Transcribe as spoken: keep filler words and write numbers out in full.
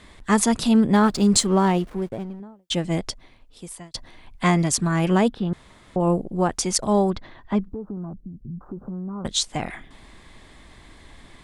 As I came not into life with any knowledge of it, he said, and as my liking for what is old, I busy myself in seeking knowledge there.